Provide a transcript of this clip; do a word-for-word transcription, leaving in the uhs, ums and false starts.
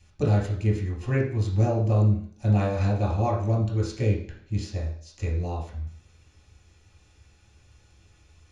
"But I forgive you, for it was well done, and I had a hard run to escape," he said, still laughing.